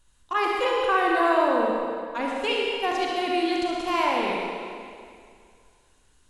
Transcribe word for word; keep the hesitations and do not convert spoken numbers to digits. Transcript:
I think I know. I think that it may be little Kay.